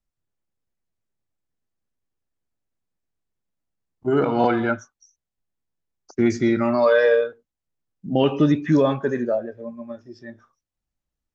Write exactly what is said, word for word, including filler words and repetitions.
Io ho voglia. Sì, sì, no, no, è molto di più anche dell'Italia, secondo me, sì, sì.